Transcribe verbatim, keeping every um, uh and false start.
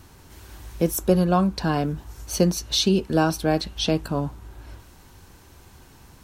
It's been a long time since she last read Chekhov.